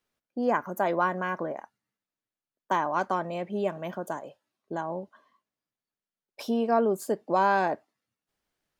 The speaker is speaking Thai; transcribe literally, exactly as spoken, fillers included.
พี่อยากเข้าใจว่านมากเลยอะแต่ว่าตอนเนี้ยพี่ยังไม่เข้าใจแล้วพี่ก็รู้สึกว่า